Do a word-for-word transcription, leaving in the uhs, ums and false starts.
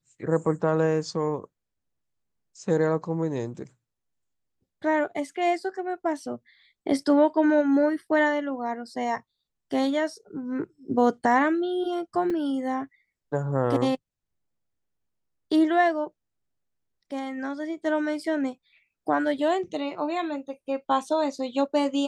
Y reportarle eso sería lo conveniente. Claro, es que eso que me pasó estuvo como muy fuera de lugar, o sea, que ellas mm, botaran mi comida, Ajá. que, y luego, que no sé si te lo mencioné, cuando yo entré, obviamente que pasó eso, yo pedí